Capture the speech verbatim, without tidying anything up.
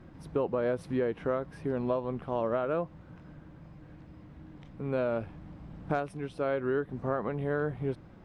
It's built by S V I Trucks here in Loveland, Colorado. In the passenger side rear compartment here, here's